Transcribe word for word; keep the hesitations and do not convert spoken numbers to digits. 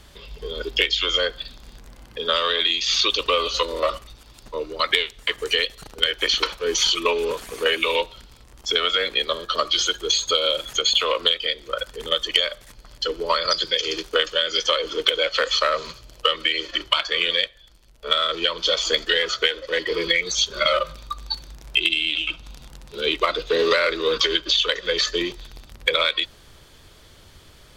You know, the pitch wasn't, you know, really suitable for for what they cricket. You know, the pitch was very slow, very low. So it wasn't, you know, conducive just to, to stroke making. But, you know, to get to one hundred eighty break runs, I thought it was a good effort from, from the, the batting unit. Um, young Justin Grace played very good innings. Um, he, you know, he batted very well. He rode to the strike nicely. You know, the